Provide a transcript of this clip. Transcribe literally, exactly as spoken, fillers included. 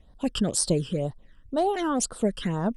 I cannot stay here. May I ask for a cab?